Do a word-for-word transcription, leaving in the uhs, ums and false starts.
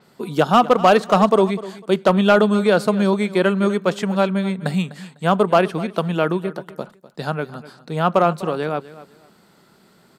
यहाँ पर बारिश कहाँ पर होगी भाई? तमिलनाडु में होगी, असम में होगी, केरल में होगी, पश्चिम बंगाल में होगी? नहीं, यहाँ पर बारिश होगी तमिलनाडु के तट पर, ध्यान रखना। तो यहाँ पर आंसर हो जाएगा